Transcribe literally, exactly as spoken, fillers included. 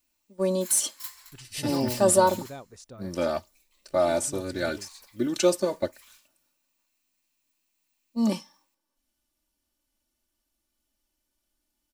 войници в казарма. Да, това са реалити. Би ли участвала пак? Не.